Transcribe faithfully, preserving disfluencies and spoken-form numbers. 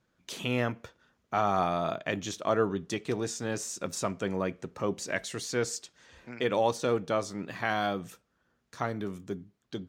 camp uh, and just utter ridiculousness of something like The Pope's Exorcist. Mm-hmm. It also doesn't have kind of the the